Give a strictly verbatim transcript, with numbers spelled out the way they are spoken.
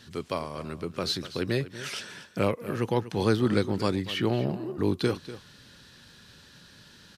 ne peut pas, ne peut pas s'exprimer. Alors, je crois que pour résoudre la contradiction, l'auteur